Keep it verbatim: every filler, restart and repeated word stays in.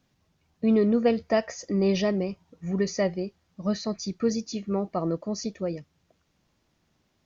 Une nouvelle taxe n'est jamais, vous le savez, ressentie positivement par nos concitoyens.